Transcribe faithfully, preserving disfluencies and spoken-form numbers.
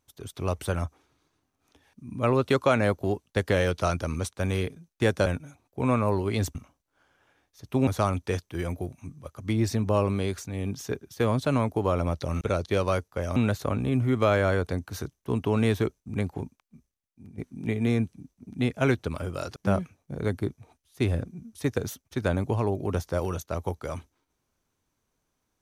Tietysti lapsena. Mä luulen, että jokainen joku tekee jotain tämmöistä, niin tietää, kun on ollut inspiroinut. Se on saanut tehtyä jonkun vaikka biisin valmiiksi, niin se, se on se noin kuvailematon inspiraatio vaikka. Ja onnessa on niin hyvä ja jotenkin se tuntuu niin, niin, kuin, niin, niin, niin älyttömän hyvältä. Mm. Jotenkin siihen, sitä, sitä niin kuin haluaa uudestaan ja uudestaan kokea.